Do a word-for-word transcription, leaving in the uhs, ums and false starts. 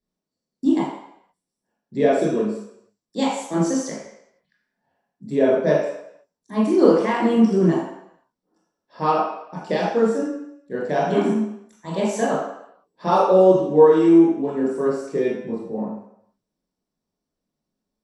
Yeah. Do you have siblings? Yes, one sister. Do you have a pet? I do, a cat named Luna. How, a cat person? You're a cat Yeah, person? I guess so. How old were you when your first kid was born?